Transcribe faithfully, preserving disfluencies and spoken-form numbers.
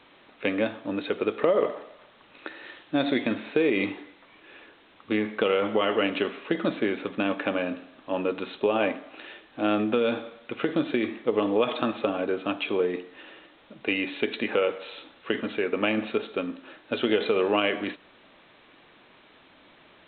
finger on the tip of the probe. As we can see, we've got a wide range of frequencies have now come in on the display, and the, the frequency over on the left hand side is actually the sixty hertz frequency of the main system. As we go to the right, we